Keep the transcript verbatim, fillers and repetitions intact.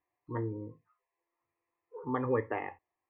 มันมันห่วยแตก